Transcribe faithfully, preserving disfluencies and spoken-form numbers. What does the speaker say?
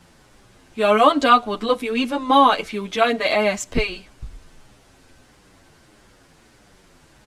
Your own dog would love you even more if you joined the A S P.